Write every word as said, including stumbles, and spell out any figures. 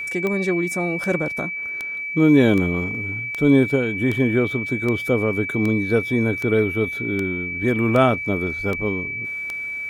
będzie ulicą Herberta. No nie no, to nie te dziesięć osób, tylko ustawa dekomunizacyjna, która już od y, wielu lat, nawet ta po,